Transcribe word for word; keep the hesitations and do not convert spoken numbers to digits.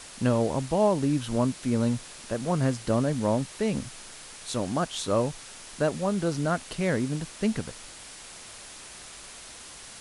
No, a ball leaves one feeling that one has done a wrong thing, so much so that one does not care even to think of it.